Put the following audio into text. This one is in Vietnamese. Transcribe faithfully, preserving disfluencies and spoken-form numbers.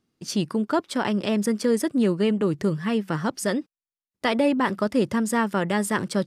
chỉ cung cấp cho anh em dân chơi rất nhiều game đổi thưởng hay và hấp dẫn. Tại đây bạn có thể tham gia vào đa dạng trò